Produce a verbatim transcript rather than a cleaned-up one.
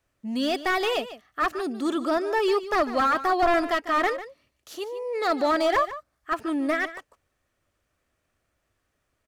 नेताले आफ्नो दुर्गन्धयुक्त वातावरणका कारण खिन्न बनेर आफ्नो नाक